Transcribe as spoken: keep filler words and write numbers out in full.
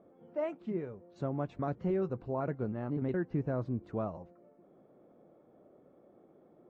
Thank you so much, Matteo the Polygon Animator two thousand twelve.